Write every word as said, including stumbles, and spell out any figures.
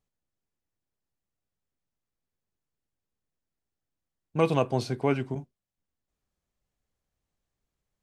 Moi, t'en as pensé quoi, du coup?